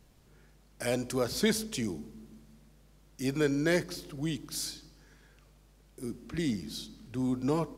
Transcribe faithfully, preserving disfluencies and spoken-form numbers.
and to assist you in the next weeks. Please do not